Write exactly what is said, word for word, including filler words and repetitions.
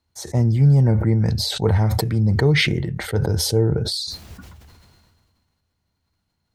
and union agreements would have to be negotiated for the service.